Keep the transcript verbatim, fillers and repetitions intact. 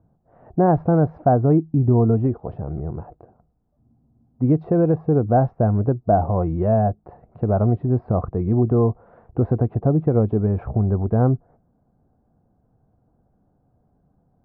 نه اصلا از فضای ایدئولوژیک خوشم می اومد. دیگه چه برسه به بحث در مورد بهاییت که برام یه چیز ساختگی بود و دو سه تا کتابی که راجع بهش خونده بودم